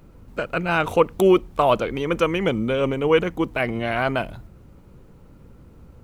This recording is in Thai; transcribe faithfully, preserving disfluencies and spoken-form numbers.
แต่อนาคตกูต่อจากนี้มันจะไม่เหมือนเดิมเลยนะเว้ยถ้ากูแต่งงานอ่ะ